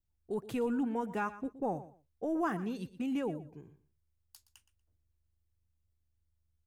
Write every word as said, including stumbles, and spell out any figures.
Òkè Olúmọ ga púpọ̀, ó wà ní ìpínlẹ̀ Ògùn.